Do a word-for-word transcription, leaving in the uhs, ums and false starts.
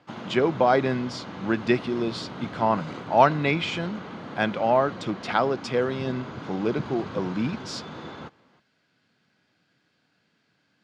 Joe Biden's ridiculous economy. Our nation and our totalitarian political elites